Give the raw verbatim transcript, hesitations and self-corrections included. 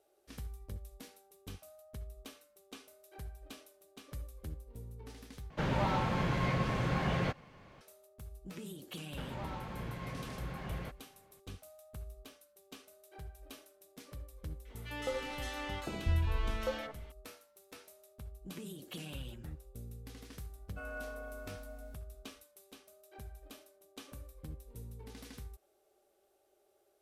B K. B game.